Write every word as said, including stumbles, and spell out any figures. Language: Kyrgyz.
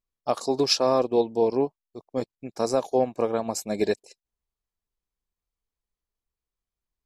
Акылдуу шаар долбоору өкмөттүн Таза коом программасына кирет.